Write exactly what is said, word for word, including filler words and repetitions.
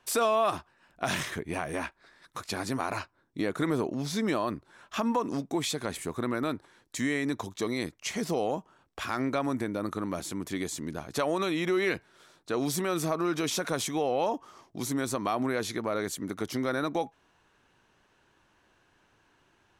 써. 아이고, 야, 야, 걱정하지 마라. 예, 그러면서 웃으면 한번 웃고 시작하십시오. 그러면은 뒤에 있는 걱정이 최소 반감은 된다는 그런 말씀을 드리겠습니다. 자, 오늘 일요일, 자, 웃으면서 하루를 저 시작하시고 웃으면서 마무리하시길 바라겠습니다. 그 중간에는 꼭